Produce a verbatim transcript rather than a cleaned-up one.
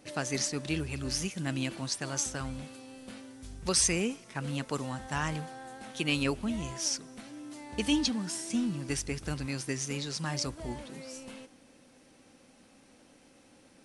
fazer seu brilho reluzir na minha constelação. Você caminha por um atalho que nem eu conheço e vem de mansinho despertando meus desejos mais ocultos.